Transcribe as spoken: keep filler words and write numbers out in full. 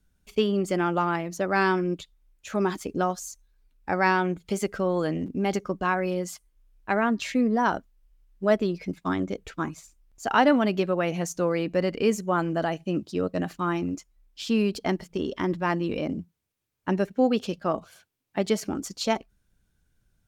themes in our lives around traumatic loss, around physical and medical barriers, around true love, whether you can find it twice. So I don't want to give away her story, but it is one that I think you're going to find huge empathy and value in. And before we kick off, I just want to check.